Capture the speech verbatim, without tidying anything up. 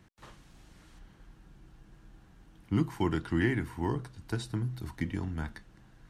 Look for the creative work The Testament of Gideon Mack.